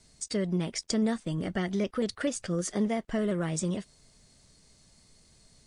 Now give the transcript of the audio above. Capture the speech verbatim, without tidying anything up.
stood next to nothing about liquid crystals and their polarizing effect.